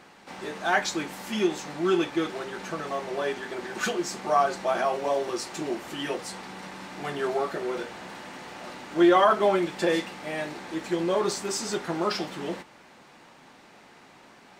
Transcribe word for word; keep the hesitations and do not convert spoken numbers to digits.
It actually feels really good when you're turning on the lathe. You're going to be really surprised by how well this tool feels when you're working with it. We are going to take, and if you'll notice, this is a commercial tool.